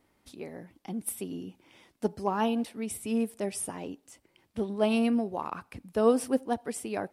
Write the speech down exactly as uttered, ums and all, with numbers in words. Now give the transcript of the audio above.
hear and see. The blind receive their sight. The lame walk. Those with leprosy are